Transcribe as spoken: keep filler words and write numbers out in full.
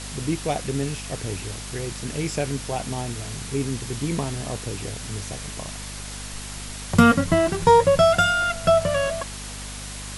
The B-flat diminished arpeggio creates an A seven flat nine rung, leading to the D minor arpeggio in the second bar.